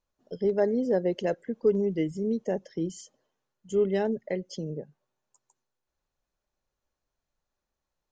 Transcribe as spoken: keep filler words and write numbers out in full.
Rivalise avec la plus connue des imitatrices, Juliane Elting.